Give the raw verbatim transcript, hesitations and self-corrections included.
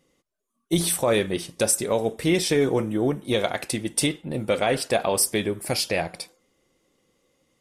Ich freue mich, dass die Europäische Union ihre Aktivitäten im Bereich der Ausbildung verstärkt.